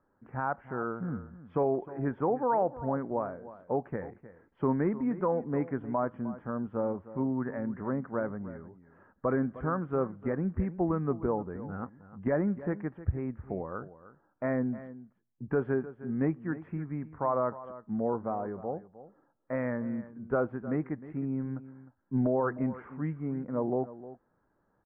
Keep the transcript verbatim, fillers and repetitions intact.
capture. Hmm. So his overall point was, okay, so maybe you don't make as much in terms of food and drink revenue, but in terms of getting people in the building, getting tickets paid for, and does it make your T V product more valuable? And does it make a team more intriguing in a local